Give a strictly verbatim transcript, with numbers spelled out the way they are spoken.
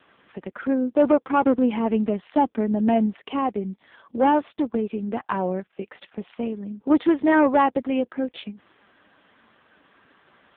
For the crew, they were probably having their supper in the men's cabin whilst awaiting the hour fixed for sailing, which was now rapidly approaching.